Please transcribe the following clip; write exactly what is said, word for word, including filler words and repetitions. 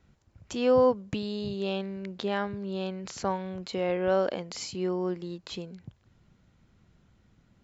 Teo Bee Yen Giam Yean Song Gerald and Siow Lee Chin